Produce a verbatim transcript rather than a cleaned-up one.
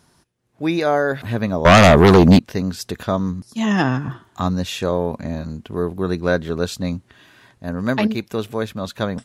We are having a lot of really neat things to come yeah. on this show, and we're really glad you're listening. And remember, I... keep those voicemails coming.